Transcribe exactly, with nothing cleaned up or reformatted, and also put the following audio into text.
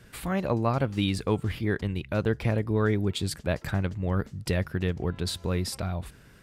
Find a lot of these over here in the other category, which is that kind of more decorative or display style.